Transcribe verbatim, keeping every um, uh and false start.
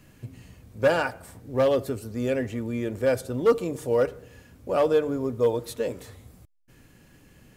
back relative to the energy we invest in looking for it, well, then we would go extinct.